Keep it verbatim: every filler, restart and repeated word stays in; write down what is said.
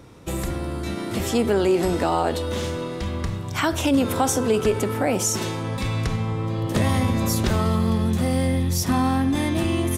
If you believe in God, how can you possibly get depressed?